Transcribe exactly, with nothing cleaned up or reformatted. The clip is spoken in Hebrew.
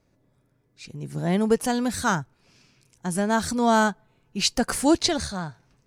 שנבראנו בצלמך. אז אנחנו ההשתקפות שלך.